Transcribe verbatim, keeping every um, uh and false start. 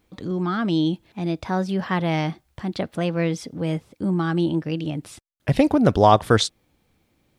umami, and it tells you how to punch up flavors with umami ingredients. I think when the blog first